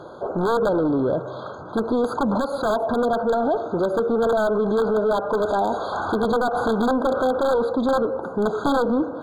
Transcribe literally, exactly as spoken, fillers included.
ये मैंने ली है क्योंकि इसको बहुत सॉफ्ट हमें रखना है, जैसे कि मैंने और वीडियोस में भी आपको बताया, क्योंकि जब आप सीडलिंग करते हैं तो उसकी जो मिट्टी होगी